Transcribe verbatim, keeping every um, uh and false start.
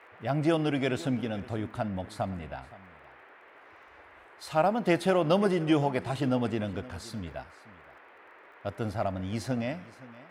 양지원 누리교를 섬기는 도육한 목사입니다. 사람은 대체로 넘어진 유혹에 다시 넘어지는 것 같습니다. 어떤 사람은 이성에,